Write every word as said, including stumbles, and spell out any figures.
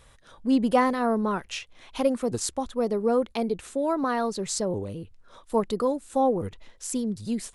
We began our march, heading for the spot where the road ended four miles or so away, for to go forward seemed useless.